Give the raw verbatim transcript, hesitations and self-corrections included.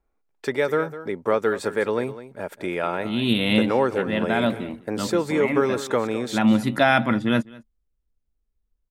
Together, the Brothers of Italy, F D I, Sí, the es Northern verdad lo League, que, and lo que Silvio suena. Berlusconi's La música, por decirlo así,